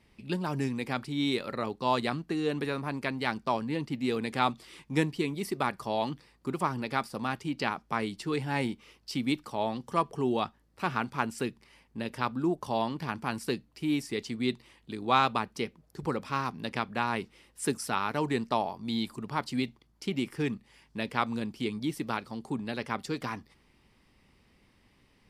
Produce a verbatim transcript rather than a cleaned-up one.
อีกเรื่องราวหนึ่งนะครับที่เราก็ย้ำเตือนประชาสัมพันธ์กันอย่างต่อเนื่องทีเดียวนะครับเงินเพียงยี่สิบบาทของคุณผู้ฟังนะครับสามารถที่จะไปช่วยให้ชีวิตของครอบครัวทหารผ่านศึกนะครับลูกของทหารผ่านศึกที่เสียชีวิตหรือว่าบาดเจ็บทุพพลภาพนะครับได้ศึกษาเล่าเรียนต่อมีคุณภาพชีวิตที่ดีขึ้นนะครับเงินเพียงยี่สิบบาทของคุณนั่นแหละครับช่วยกัน